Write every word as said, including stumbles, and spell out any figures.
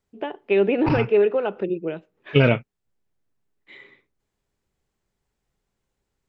que no tiene nada Ajá, que ver con las películas. claro.